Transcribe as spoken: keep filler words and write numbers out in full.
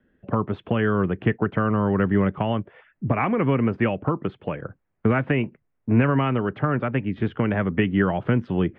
purpose player or the kick returner or whatever you want to call him. But I'm going to vote him as the all-purpose player because I think, never mind the returns, I think he's just going to have a big year offensively.